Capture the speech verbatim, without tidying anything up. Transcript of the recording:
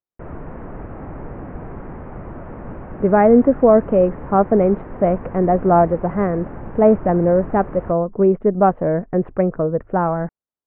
Divide into four cakes half an inch thick and as large as a hand. Place them in a receptacle greased with butter and sprinkled with flour.